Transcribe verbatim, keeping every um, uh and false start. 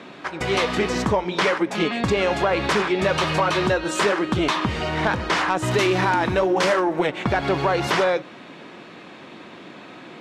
Yeah, bitches call me arrogant. Damn right, till you never find another surrogate. Ha, I stay high, no heroin. Got the right swag.